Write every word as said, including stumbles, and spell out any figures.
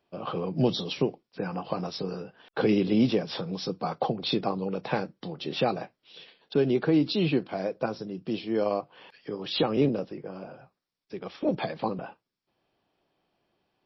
呃和木质素，这样的话呢是可以理解成是把空气当中的碳补给下来。所以你可以继续排，但是你必须要有相应的这个这个负排放的